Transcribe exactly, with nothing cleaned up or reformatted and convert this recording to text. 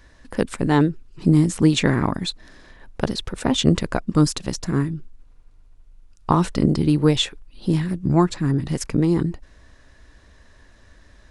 Good for them in his leisure hours, but his profession took up most of his time. Often did he wish he had more time at his command.